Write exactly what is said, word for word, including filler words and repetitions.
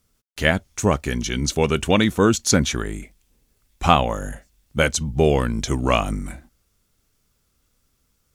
Cat truck engines for the twenty-first century. Power that's born to run.